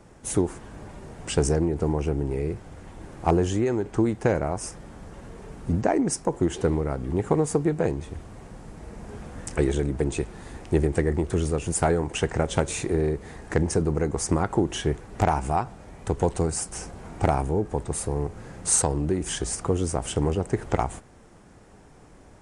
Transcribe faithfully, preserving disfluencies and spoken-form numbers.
słów przeze mnie to może mniej, ale żyjemy tu i teraz i dajmy spokój już temu radiu, niech ono sobie będzie. A jeżeli będzie, nie wiem, tak jak niektórzy zarzucają, przekraczać yy, granicę dobrego smaku czy prawa, to po to jest prawo, po to są sądy i wszystko, że zawsze można tych praw